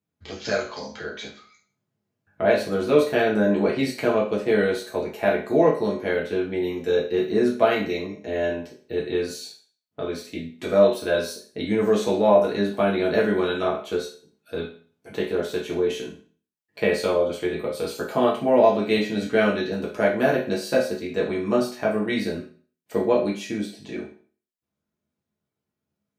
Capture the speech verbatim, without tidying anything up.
Pathetical imperative. All right, so there's those kind, and then what he's come up with here is called a categorical imperative, meaning that it is binding, and it is, at least he develops it as a universal law that is binding on everyone and not just a particular situation. Okay, so I'll just read the quote. It says, for Kant, moral obligation is grounded in the pragmatic necessity that we must have a reason for what we choose to do.